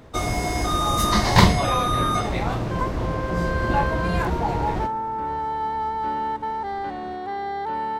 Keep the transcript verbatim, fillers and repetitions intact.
เราก็ไม่อยากแต่ง